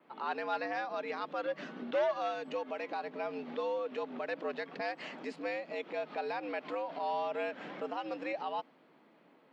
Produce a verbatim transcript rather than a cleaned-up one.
आने वाले हैं और यहाँ पर दो जो बड़े कार्यक्रम दो जो बड़े प्रोजेक्ट हैं जिसमें एक कल्याण मेट्रो और प्रधानमंत्री आवास